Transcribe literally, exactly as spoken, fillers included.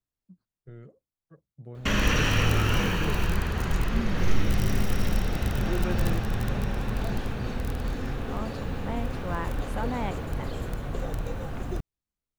그 어 뭐냐면은 음. 블루베리 어 정말 좋아. 써 놔야겠다.